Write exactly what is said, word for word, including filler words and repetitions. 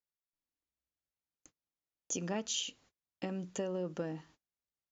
тягач мтлб